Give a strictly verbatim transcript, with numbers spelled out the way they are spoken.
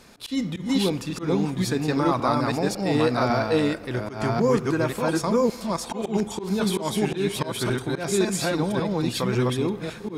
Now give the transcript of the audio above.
qui du coup un petit peu le monde du septième art dernièrement et, et le côté woke de la phase. Donc revenir sur un sujet qui est assez hallucinant sur les jeux vidéo.